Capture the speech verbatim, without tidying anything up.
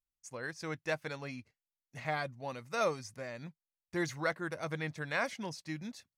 wrestler, so it definitely had one of those then. There's record of an international student